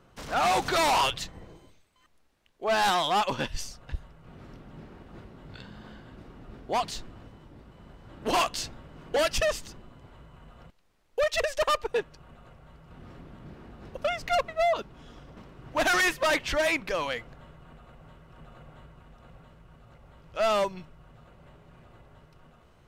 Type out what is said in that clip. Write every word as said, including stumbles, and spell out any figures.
Oh God! Well, that was... What? What? What just... What just happened? What is going on? Where is my train going? Um...